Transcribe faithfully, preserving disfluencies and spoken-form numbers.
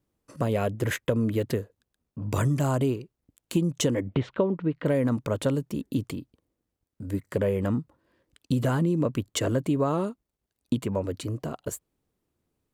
मया दृष्टं यत् भण्डारे किञ्चन डिस्कौण्ट् विक्रयणं प्रचलति इति। विक्रयणम् इदानीमपि चलति वा इति मम चिन्ता अस्ति।